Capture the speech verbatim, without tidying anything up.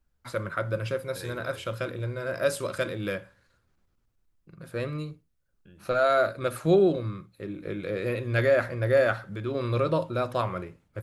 احسن من حد، انا شايف نفسي ان انا ايوه، ايوه. افشل خلق الله، ان انا اسوأ خلق الله. فاهمني؟ مم. فمفهوم ال- ال- النجاح النجاح بدون رضا لا طعم ليه.